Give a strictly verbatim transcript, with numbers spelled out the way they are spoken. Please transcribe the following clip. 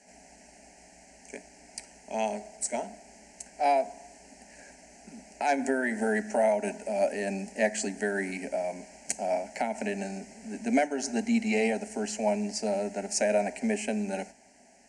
Okay. Uh, Scott? Uh, I'm very, very proud and, uh, and actually very um, uh, confident in the, the members of the D D A are the first ones uh, that have sat on a commission that have